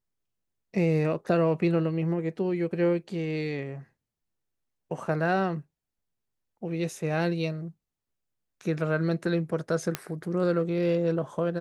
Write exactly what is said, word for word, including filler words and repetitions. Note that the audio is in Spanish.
Eh, o- claro, opino lo mismo que tú. Yo creo que ojalá hubiese alguien que realmente le importase el futuro de lo que los jóvenes